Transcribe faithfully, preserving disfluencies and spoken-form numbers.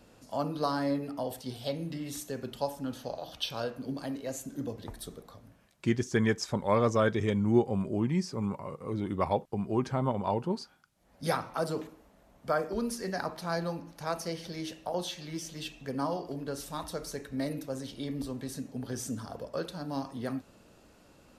online auf die Handys der Betroffenen vor Ort schalten, um einen ersten Überblick zu bekommen. Geht es denn jetzt von eurer Seite her nur um Oldies, um, also überhaupt um Oldtimer, um Autos? Ja, also bei uns in der Abteilung tatsächlich ausschließlich genau um das Fahrzeugsegment, was ich eben so ein bisschen umrissen habe. Oldtimer, Young